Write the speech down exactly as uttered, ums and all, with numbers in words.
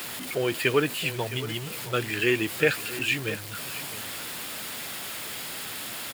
ont été relativement minimes malgré les pertes humaines.